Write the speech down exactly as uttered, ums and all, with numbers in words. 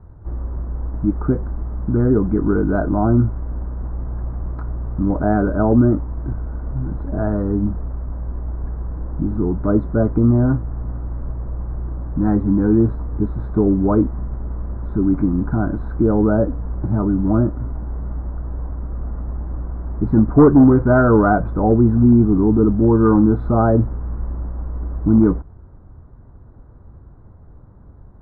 If you click there, you'll get rid of that line. And we'll add an element. Let's add these little dice back in there. And as you notice, this is still white, so we can kind of scale that how we want it. It's important with arrow wraps to always leave a little bit of border on this side when you